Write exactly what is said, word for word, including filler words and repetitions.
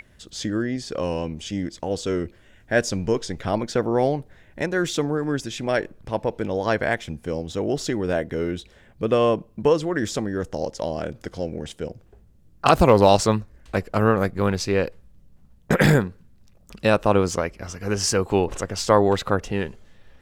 series. Um, she's also had some books and comics of her own, and there's some rumors that she might pop up in a live action film, so we'll see where that goes. But uh, Buzz, what are some of your thoughts on the Clone Wars film? I thought it was awesome. Like, I remember like going to see it. Yeah, I thought it was like, I was like, oh, this is so cool. It's like a Star Wars cartoon.